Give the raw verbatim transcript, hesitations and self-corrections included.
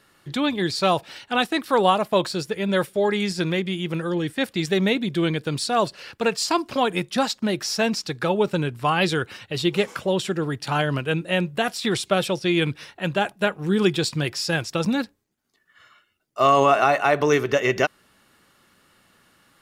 Doing it yourself. And I think for a lot of folks is in their forties and maybe even early fifties, they may be doing it themselves. But at some point, it just makes sense to go with an advisor as you get closer to retirement. And and that's your specialty. And, and that, that really just makes sense, doesn't it? Oh, I, I believe it, it does.